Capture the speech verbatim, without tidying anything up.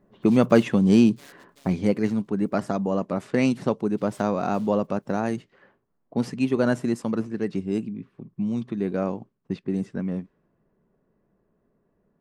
Eu me apaixonei, as regras de não poder passar a bola pra frente, só poder passar a bola pra trás. Consegui jogar na seleção brasileira de rugby, foi muito legal essa experiência da minha vida.